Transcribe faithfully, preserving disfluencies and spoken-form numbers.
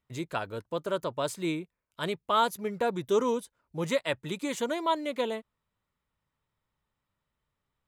म्हजीं कागदपत्रां तपासलीं आनी पांच मिण्टां भितरूच म्हजें ऍप्लिकेशनूय मान्य केलें.